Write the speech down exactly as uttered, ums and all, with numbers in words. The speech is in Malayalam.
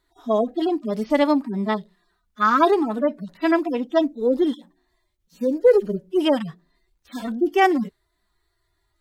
ഹോട്ടലും പരിസരവും കണ്ടാൽ ആരും അവിടെ ഭക്ഷണം കഴിക്കാൻ പോകില്ല. എന്തൊരു വൃത്തികേടാ, ഛർദ്ദിക്കാൻ വരും.